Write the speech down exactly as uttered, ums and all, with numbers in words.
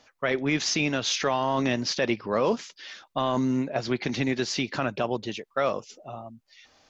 right? We've seen a strong and steady growth um, as we continue to see kind of double-digit growth. Um,